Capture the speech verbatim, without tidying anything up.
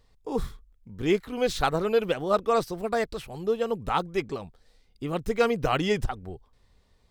উফ্, ব্রেক রুমের সাধারণের ব্যবহার করা সোফাটায় একটা সন্দেহজনক দাগ দেখলাম। এবার থেকে আমি দাঁড়িয়েই থাকবো।